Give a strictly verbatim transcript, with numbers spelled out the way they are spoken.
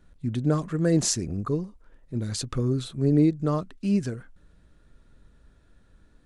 You did not remain single, and I suppose we need not either.